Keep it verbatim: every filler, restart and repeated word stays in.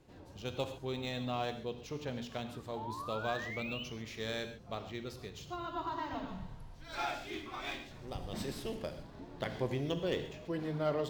że to wpłynie na jakby odczucia mieszkańców Augustowa, że będą czuli się bardziej bezpiecznie. Dla nas jest super. Tak powinno być. Wpłynie na roz